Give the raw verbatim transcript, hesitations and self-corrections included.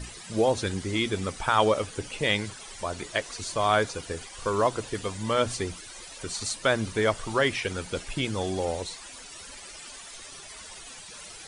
was indeed in the power of the king, by the exercise of his prerogative of mercy, to suspend the operation of the penal laws.